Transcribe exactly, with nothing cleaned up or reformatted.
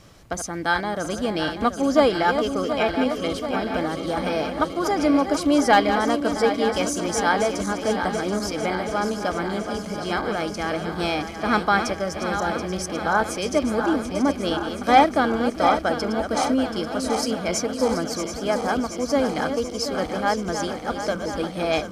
पसंदाना रवैये ने मकबूजा इलाके को एटमी फ्लैश पॉइंट बना दिया है। मकबूजा जम्मू कश्मीर जालिमाना कब्जे की एक ऐसी मिसाल है जहां कई दहाइयों से बैनुल-अक़वामी कवानीन की धज्जियां उड़ाई जा रही हैं। तहां पाँच अगस्त दो हजार उन्नीस के बाद से जब मोदी हुकूमत ने गैर कानूनी तौर पर जम्मू कश्मीर की खसूसी हैसियत को मंसूख किया था, मकबूजा इलाके की सूरत हाल मजीद अबतर हो गई है।